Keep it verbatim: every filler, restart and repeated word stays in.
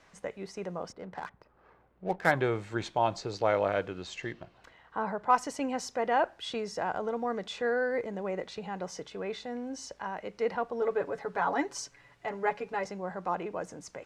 that you see the most impact. What kind of response has Lila had to this treatment? Uh, her processing has sped up. She's uh, a little more mature in the way that she handles situations. Uh, it did help a little bit with her balance and recognizing where her body was in space.